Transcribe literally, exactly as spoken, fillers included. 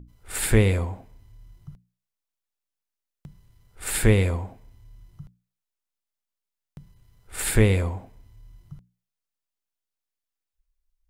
feo, feo, feo.